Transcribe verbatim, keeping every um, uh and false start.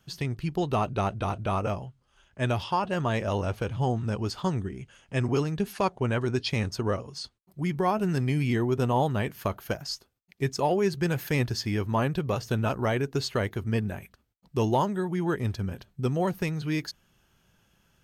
interesting people dot dot dot dot o, and a hot MILF at home that was hungry and willing to fuck whenever the chance arose. We brought in the new year with an all-night fuck fest. It's always been a fantasy of mine to bust a nut right at the strike of midnight. The longer we were intimate, the more things we experienced.